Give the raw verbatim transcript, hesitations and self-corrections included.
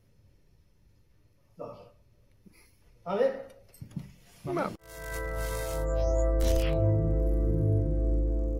Dobrze. Ale? Mamy.